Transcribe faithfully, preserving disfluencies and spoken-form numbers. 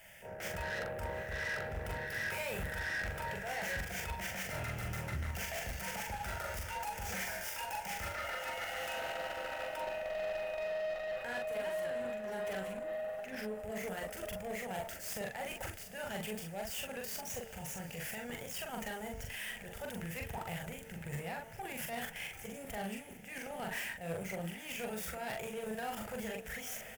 Ehi, che bello! L'interview du jour. Bonjour à toutes, bonjour à tous, à l'écoute de Radio Gilloise sur le cent sept virgule cinq F M et sur internet le w w w point r d w a point f r. C'est l'interview du jour. Euh, aujourd'hui, je reçois Éléonore, co-directrice